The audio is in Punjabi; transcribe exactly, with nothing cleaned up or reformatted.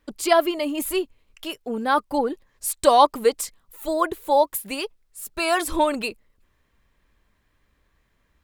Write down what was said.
ਸੋਚਿਆ ਵੀ ਨਹੀਂ ਸੀ ਕੀ ਉਨ੍ਹਾਂ ਕੋਲ ਸਟਾਕ ਵਿੱਚ ਫੋਰਡ ਫੋਕਸ ਦੇ ਸਪੇਅਰਜ਼ ਹੋਣਗੇ।